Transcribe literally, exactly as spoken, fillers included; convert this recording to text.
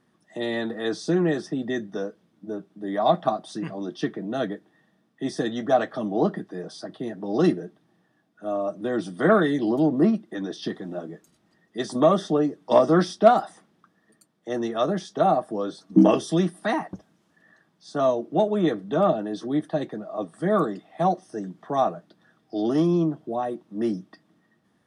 And as soon as he did the, the, the autopsy on the chicken nugget, he said, "You've got to come look at this. I can't believe it. Uh, there's very little meat in this chicken nugget. It's mostly other stuff." And the other stuff was mostly fat. So what we have done is we've taken a very healthy product, lean white meat,